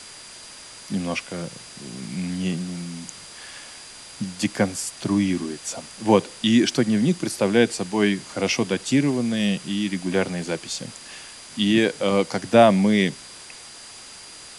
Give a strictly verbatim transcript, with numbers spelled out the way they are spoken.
немножко не, не деконструируется. Вот. И что дневник представляет собой хорошо датированные и регулярные записи. И э, когда мы